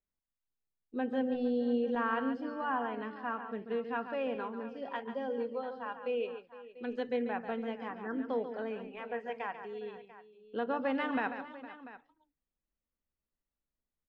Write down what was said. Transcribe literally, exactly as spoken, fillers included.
มันจะมีร้านชื่อว่าอะไรนะคาเหมือนเป็นคาเฟ่เนาะมันชื่อ Under River Cafe มันจะเป็นแบบบรรยากาศน้ำตกอะไรอย่างเงี้ยบรรยากาศดีแล้วก็ไปนั่งแบบ